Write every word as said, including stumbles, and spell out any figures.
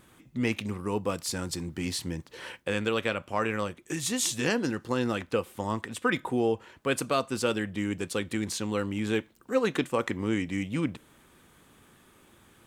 making robot sounds in basement, and then they're like at a party and they're like, is this them? And they're playing like Da Funk. It's pretty cool, but it's about this other dude that's like doing similar music. Really good fucking movie, dude. You would